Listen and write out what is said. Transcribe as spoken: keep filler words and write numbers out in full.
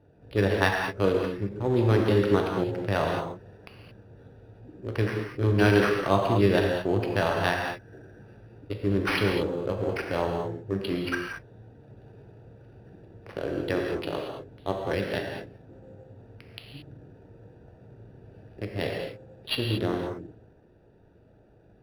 get a hack code, you probably won't get as much horsepower. Because you'll notice after you do that horsepower hack, if you install it, the horsepower will reduce. So you don't have to up upgrade that. Okay, should be done.